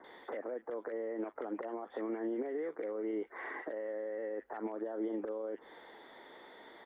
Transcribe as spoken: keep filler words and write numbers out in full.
el reto que nos planteamos hace un año y medio, que hoy eh, estamos ya viendo